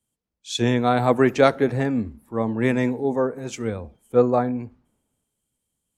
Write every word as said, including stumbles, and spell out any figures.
Seeing I have rejected him from reigning over Israel. Fill thine